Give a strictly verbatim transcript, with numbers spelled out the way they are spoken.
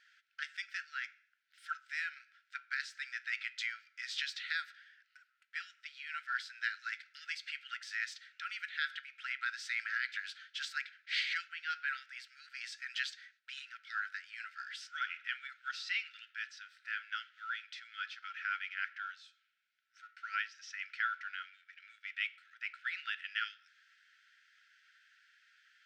I think that, like, for them, the best thing that they could do is just have build the universe and that, like, all these people exist, don't even have to be played by the same actors, just, like, showing up in all these movies and just being a part of that universe. Right, and we, we're seeing little bits of them not worrying too much about having actors reprise the same character now movie to movie. They, they greenlit, and now